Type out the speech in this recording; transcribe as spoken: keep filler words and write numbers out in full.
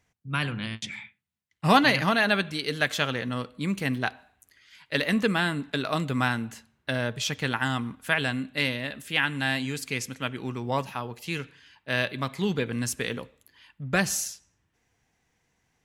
ما له ناجح. هون هون انا بدي اقول لك شغله انه يمكن لا الاون ديماند الاون ديماند بشكل عام فعلا ايه في عنا يوز كيس مثل ما بيقولوا واضحه وكتير مطلوبه بالنسبه له، بس